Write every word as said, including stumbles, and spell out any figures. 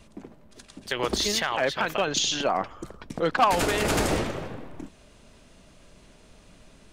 结果恰好相反。判断师啊！我靠呗。